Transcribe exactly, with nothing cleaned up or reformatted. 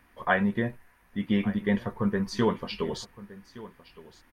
einige, die gegen die Genfer Konvention verstoßen.